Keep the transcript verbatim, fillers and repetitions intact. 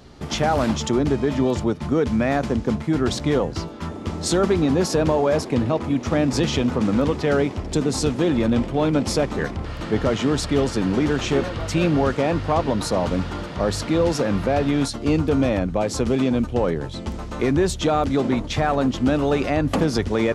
Challenge to individuals with good math and computer skills. Serving in this M O S can help you transition from the military to the civilian employment sector, because your skills in leadership, teamwork, and problem solving are skills and values in demand by civilian employers. In this job, you'll be challenged mentally and physically at